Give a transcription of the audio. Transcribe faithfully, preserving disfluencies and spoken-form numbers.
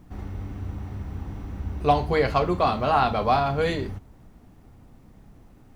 ลองคุยกับเขาดูก่อนเวลาแบบว่าเฮ้ย